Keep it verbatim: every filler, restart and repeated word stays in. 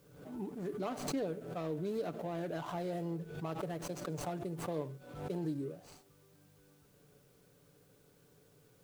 Last year, uh, we acquired a high-end market access consulting firm in the U S.